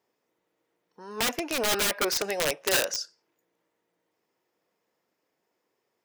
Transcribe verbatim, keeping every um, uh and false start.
My thinking on that goes something like this.